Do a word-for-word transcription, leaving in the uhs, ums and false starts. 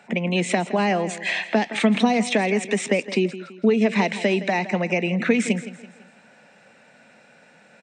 happening in New South Wales. But from Play Australia's perspective, we have had feedback and we're getting increasing